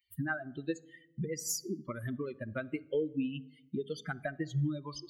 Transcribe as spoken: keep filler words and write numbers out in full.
nada. Entonces ves, por ejemplo, el cantante Obi y otros cantantes nuevos